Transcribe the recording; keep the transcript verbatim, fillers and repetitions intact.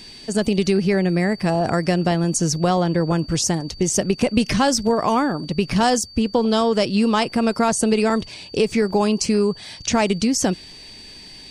It has nothing to do here in America. Our gun violence is well under one percent because we're armed, because people know that you might come across somebody armed if you're going to try to do something.